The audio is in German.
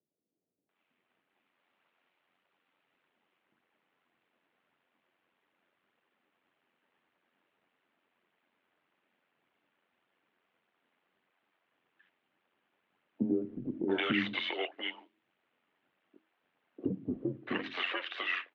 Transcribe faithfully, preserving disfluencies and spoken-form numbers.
Ja, ich hab das auch, ne? fünfzig fünfzig.